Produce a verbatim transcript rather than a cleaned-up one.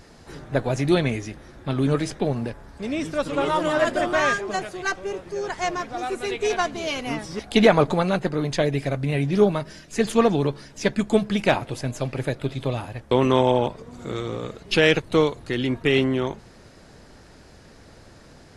Da quasi due mesi, ma lui non risponde. Ministro, sulla nomina del prefetto. Sull'apertura, eh, ma non si sentiva bene. Chiediamo al comandante provinciale dei Carabinieri di Roma se il suo lavoro sia più complicato senza un prefetto titolare. Sono eh, certo che l'impegno